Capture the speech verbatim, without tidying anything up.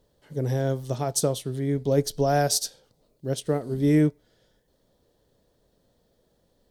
We're going to have the hot sauce review, Blake's Blast, restaurant review.